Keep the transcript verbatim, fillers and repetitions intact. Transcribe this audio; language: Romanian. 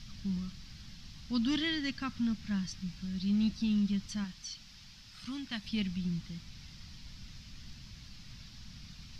Acum, o durere de cap năprasnică, rinichii înghețați, fruntea fierbinte.